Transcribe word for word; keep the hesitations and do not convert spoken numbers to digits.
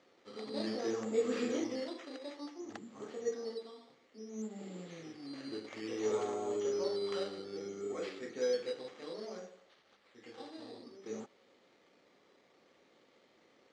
Mais vous disiez deux ans pour les enfants? Ça fait combien de temps? Depuis euh, ouais, ça fait quatorze quinze ans, ouais. Ça fait quatorze quinze ans.